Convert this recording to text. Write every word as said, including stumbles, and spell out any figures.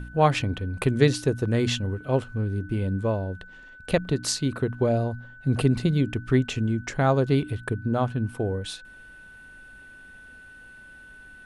Washington, convinced that the nation would ultimately be involved, kept its secret well and continued to preach a neutrality it could not enforce.